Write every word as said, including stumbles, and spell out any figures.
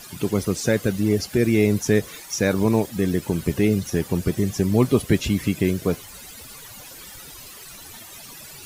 tutto questo set di esperienze servono delle competenze, competenze molto specifiche in questo